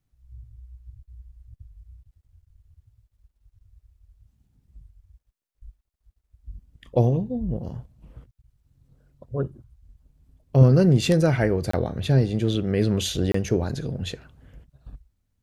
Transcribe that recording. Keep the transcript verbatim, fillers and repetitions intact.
哦，我哦，那你现在还有在玩吗？现在已经就是没什么时间去玩这个东西了。